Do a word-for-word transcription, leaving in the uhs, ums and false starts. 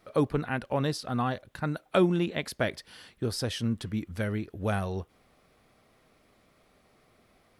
open and honest, and I can only expect your session to be very well.